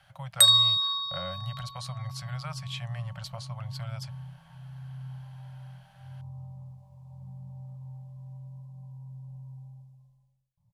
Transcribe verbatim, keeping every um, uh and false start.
Какой-то они э, не приспособлены к цивилизации, чем менее приспособлены к цивилизации.